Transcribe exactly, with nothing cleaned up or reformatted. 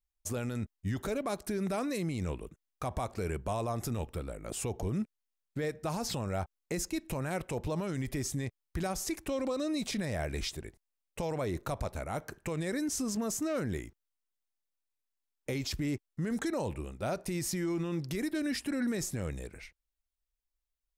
cihazlarının yukarı baktığından emin olun. Kapakları bağlantı noktalarına sokun ve daha sonra eski toner toplama ünitesini plastik torbanın içine yerleştirin. Torbayı kapatarak tonerin sızmasını önleyin. H P mümkün olduğunda T C U'nun geri dönüştürülmesini önerir.